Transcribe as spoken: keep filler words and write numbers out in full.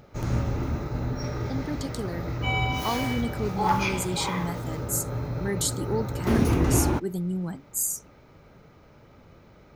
In particular, all Unicode normalization methods merge the old characters with the new ones.